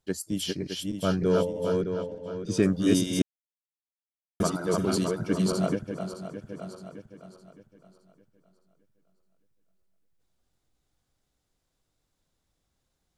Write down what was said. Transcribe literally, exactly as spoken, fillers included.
gestisce quando ti senti così giudizio.